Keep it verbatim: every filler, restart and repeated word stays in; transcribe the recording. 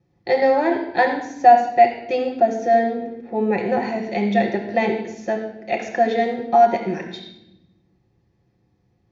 And the one unsuspecting person who might not have enjoyed the planned excursion all that much.